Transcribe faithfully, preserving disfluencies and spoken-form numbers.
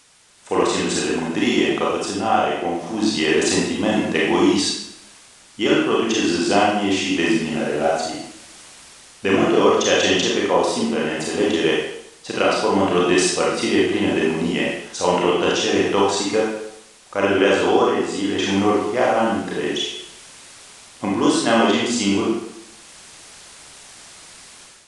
folosindu-se de mândrie, încăpățânare, confuzie, resentiment, egoism, el produce zâzanie și dezmină relații. De multe ori, ceea ce începe ca o simplă neînțelegere se transformă într-o despărțire plină de mânie sau într-o tăcere toxică care durează ore, zile și uneori chiar ani întregi. În plus, ne amăgim singuri